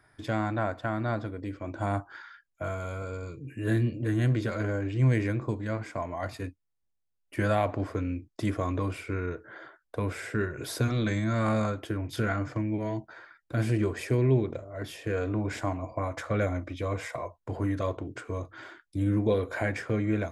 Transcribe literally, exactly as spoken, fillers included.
加拿大，加拿大这个地方它，呃，人人烟比较，呃，因为人口比较少嘛，而且绝大部分地方都是都是森林啊这种自然风光，但是有修路的，而且路上的话车辆也比较少，不会遇到堵车。你如果开车约两